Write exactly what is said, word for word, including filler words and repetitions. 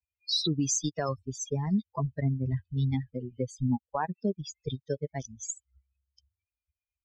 Su visita oficial comprende las minas del decimocuarto distrito de París.